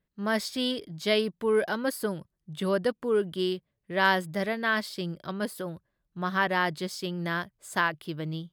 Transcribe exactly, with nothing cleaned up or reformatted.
ꯃꯁꯤ ꯖꯩꯄꯨꯔ ꯑꯃꯁꯨꯡ ꯖꯣꯙꯄꯨꯔꯒꯤ ꯔꯥꯖꯘꯔꯥꯅꯥꯁꯤꯡ ꯑꯃꯁꯨꯡ ꯃꯍꯥꯔꯥꯖꯥꯁꯤꯡꯅ ꯁꯥꯈꯤꯕꯅꯤ꯫